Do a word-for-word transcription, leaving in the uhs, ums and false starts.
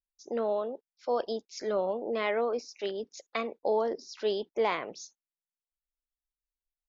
is known for its long, narrow streets and all street lamps.